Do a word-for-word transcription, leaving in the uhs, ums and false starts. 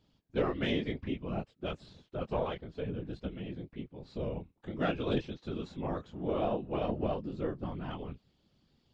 they're amazing people. That's that's that's all I can say. They're just amazing people. So congratulations to the Smarks. Well, well, well deserved on that one.